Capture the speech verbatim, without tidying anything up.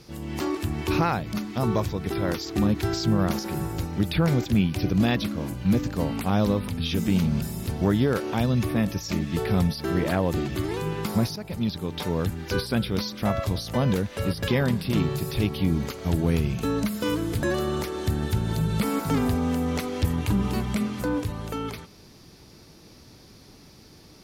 Hi, I'm Buffalo guitarist Mike Smorowski. Return with me to the magical, mythical Isle of Jabim, where your island fantasy becomes reality. My second musical tour to sensuous tropical splendor is guaranteed to take you away.